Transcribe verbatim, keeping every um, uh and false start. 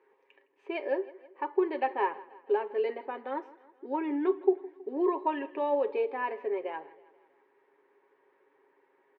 C E hakkunde Dakar place de l'indépendance woni nokku wuro hollitowo jeytare Sénégal